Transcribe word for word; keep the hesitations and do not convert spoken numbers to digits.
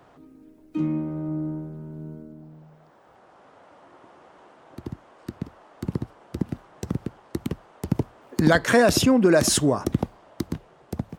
La création de la soie.